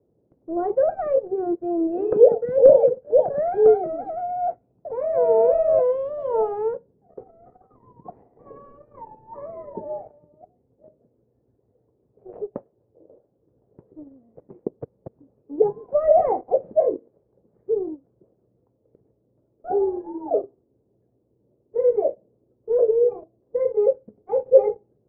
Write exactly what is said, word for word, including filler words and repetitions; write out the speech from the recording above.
Why don't I do things? Your fire! Action!